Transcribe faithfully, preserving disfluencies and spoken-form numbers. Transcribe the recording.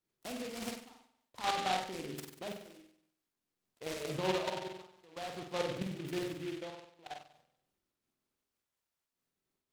Everything is powered by creators. Let's uh, go to open the rappers for the people to get on.